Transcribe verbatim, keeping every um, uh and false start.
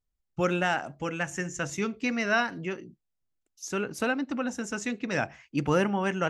por la, por la sensación que me da, yo, sol, solamente por la sensación que me da, y poder moverlo